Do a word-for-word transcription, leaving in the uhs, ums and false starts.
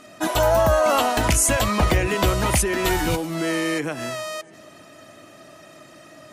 Sema girl, you know no silly love me.